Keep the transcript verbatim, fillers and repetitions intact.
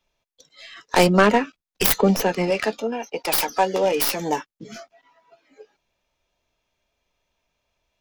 Aimara hizkuntza debekatua eta zapaldua izan da.